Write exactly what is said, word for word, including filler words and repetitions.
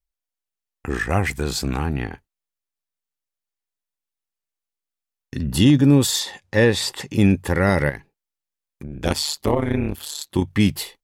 жажда знания. Dignus est intrare, достоин вступить.